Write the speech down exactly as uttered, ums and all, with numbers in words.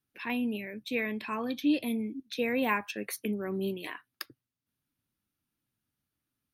pioneer of gerontology and geriatrics in Romania.